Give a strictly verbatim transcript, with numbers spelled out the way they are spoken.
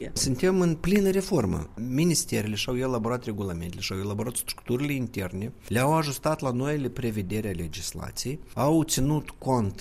Suntem în plină reformă. Ministerele și-au elaborat regulamentele, și-au elaborat structurile interne, le-au ajustat la noile prevederi ale legislației, au ținut cont